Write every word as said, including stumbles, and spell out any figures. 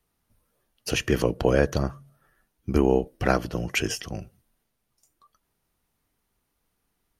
Co śpiewał poeta, było prawdą czystą.